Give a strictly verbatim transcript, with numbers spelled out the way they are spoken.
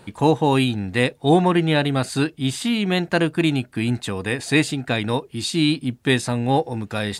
広報委員で大森にあります石井メンタルクリニック院長で精神科医の石井一平さんをお迎えして